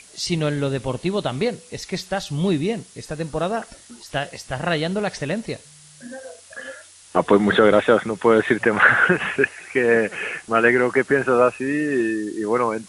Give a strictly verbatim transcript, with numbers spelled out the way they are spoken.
sino en lo deportivo también. Es que estás muy bien. Esta temporada está, estás rayando la excelencia. Ah, pues muchas gracias, no puedo decirte más. Es que me alegro que piensas así y, y bueno,